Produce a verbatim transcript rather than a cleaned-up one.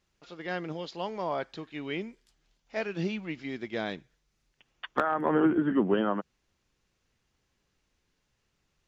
After the game, and Horst Longmire took you in. How did he review the game? Um, I mean, it was a good win. I mean,